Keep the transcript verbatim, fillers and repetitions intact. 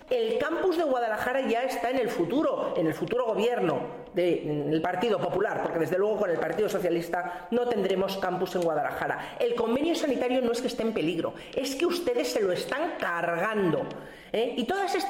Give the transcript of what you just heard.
El campus de Guadalajara ya está en el futuro, en el futuro gobierno del Partido Popular, porque desde luego con el Partido Socialista no tendremos campus en Guadalajara. El convenio sanitario no es que esté en peligro, es que ustedes se lo están cargando, ¿eh? Y todas estas